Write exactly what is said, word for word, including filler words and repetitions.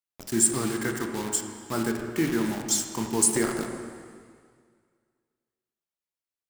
These early tetrapods, while the pteromorphs, composed the other.